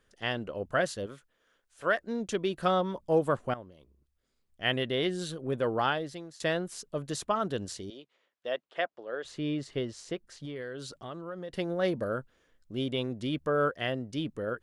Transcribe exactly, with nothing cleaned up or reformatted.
and oppressive, threaten to become overwhelming, and it is with a rising sense of despondency that Kepler sees his six years' unremitting labor leading deeper and deeper